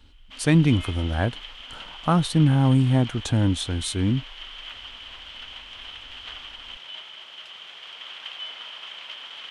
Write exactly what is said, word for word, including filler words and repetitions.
Sending for the lad, I asked him how he had returned so soon.